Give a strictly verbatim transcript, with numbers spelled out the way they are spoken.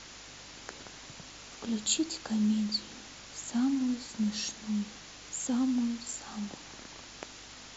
включить комедию самую смешную самую самую